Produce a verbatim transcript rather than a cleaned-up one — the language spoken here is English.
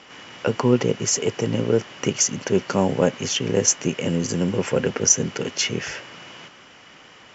A goal that is attainable takes into account what is realistic and reasonable for the person to achieve.